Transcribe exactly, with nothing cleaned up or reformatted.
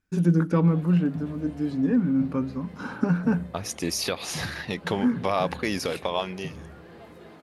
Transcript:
C'était Docteur Mabou, je vais te demander de deviner, mais même pas besoin. Ah, c'était sûr. Et comme... Bah après, ils auraient pas ramené.